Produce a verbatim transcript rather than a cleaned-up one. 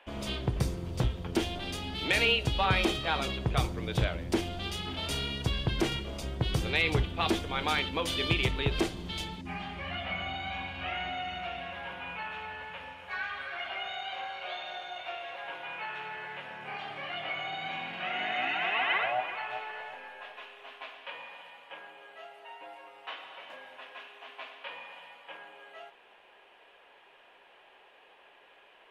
Many fine talents have come from this area. The name which pops to my mind most immediately is...